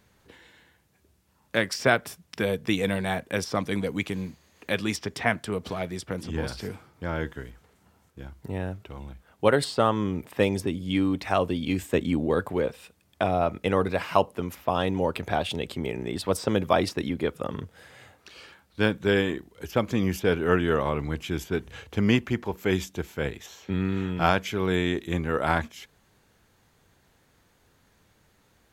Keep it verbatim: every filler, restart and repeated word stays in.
accept the the internet as something that we can at least attempt to apply these principles yes. to. Yeah, I agree. Yeah. Yeah. Totally. What are some things that you tell the youth that you work with um, in order to help them find more compassionate communities? What's some advice that you give them? That they something you said earlier, Autumn, which is that to meet people face to face, actually interact